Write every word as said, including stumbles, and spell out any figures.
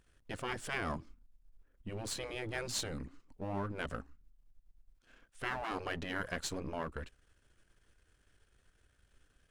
If I fail, you will see me again soon, or never. Farewell, my dear, excellent Margaret.